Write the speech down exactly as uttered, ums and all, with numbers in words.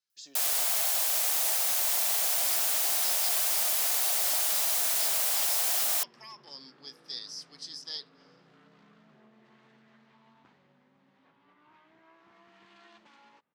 A problem with this, which is that